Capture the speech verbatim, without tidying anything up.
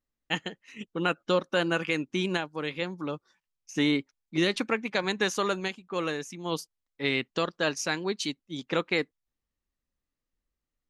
Una torta en Argentina, por ejemplo. Sí, y de hecho prácticamente solo en México le decimos eh, torta al sándwich y, y creo que